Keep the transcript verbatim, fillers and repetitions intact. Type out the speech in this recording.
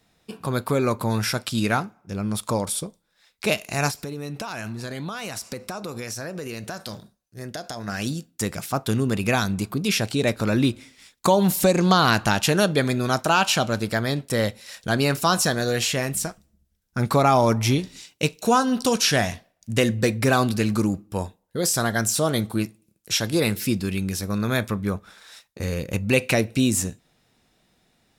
come quello con Shakira dell'anno scorso, che era sperimentale, non mi sarei mai aspettato che sarebbe diventato, diventata una hit che ha fatto i numeri grandi. Quindi Shakira, eccola lì, confermata. Cioè noi abbiamo in una traccia praticamente la mia infanzia, la mia adolescenza, ancora oggi. E quanto c'è del background del gruppo. Questa è una canzone in cui Shakira è in featuring, secondo me è proprio eh, è Black Eyed Peas.